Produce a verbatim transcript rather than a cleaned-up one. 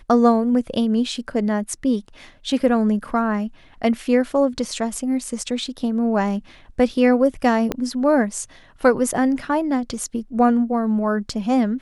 Alone with Amy, she could not speak. She could only cry, and fearful of distressing her sister, she came away. But here with Guy it was worse, for it was unkind not to speak one warm word to him.